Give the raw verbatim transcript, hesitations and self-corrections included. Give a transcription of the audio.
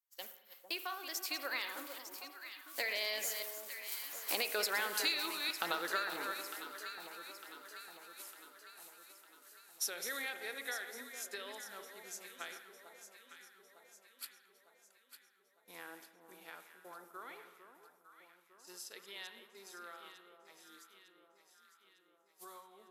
You follow this tube around. There it is. And it goes around to another garden. So here we have the other garden. Still no P V C pipe. And we have corn growing. This is, again, these are, uh, I used row